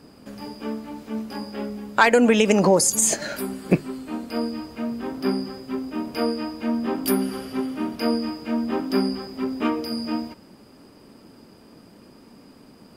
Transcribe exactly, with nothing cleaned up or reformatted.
I don't believe in ghosts.